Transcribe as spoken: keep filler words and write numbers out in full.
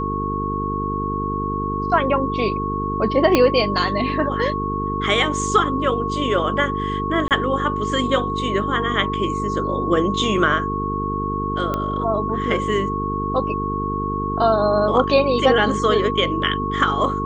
算用句，我觉得有点难哎。还要算用句哦？那那如果它不是用句的话，那还可以是什么文句吗？呃，呃不是，还是 OK。呃，我给你一个，竟然说有点难，好。